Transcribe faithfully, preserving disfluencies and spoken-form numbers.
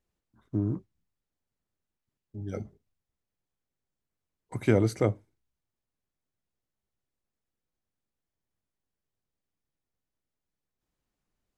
Mhm. Ja. Okay, alles klar.